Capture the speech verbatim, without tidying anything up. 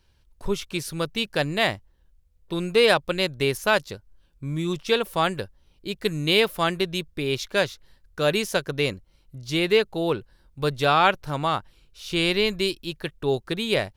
खुशकिस्मती कन्नै, तुं'दे अपने देशा च म्यूचुअल फंड इक नेह् फंड दी पेशकश करी सकदे न जेह्‌दे कोल बजार थमां शेयरें दी इक टोकरी ऐ